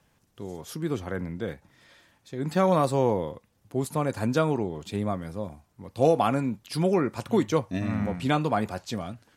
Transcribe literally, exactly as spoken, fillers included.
또 수비도 잘했는데 은퇴하고 나서 보스턴의 단장으로 재임하면서 뭐 더 많은 주목을 받고 있죠. 음. 뭐 비난도 많이 받지만